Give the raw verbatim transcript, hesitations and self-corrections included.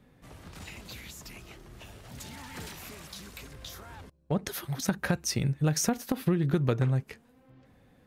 What the fuck was that cutscene? It like started off really good, but then like